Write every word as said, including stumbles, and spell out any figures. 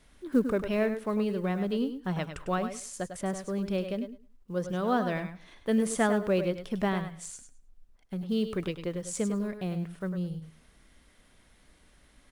who prepared for me the remedy I have twice successfully taken, was no other than the celebrated Cabanis, and he predicted a similar end for me.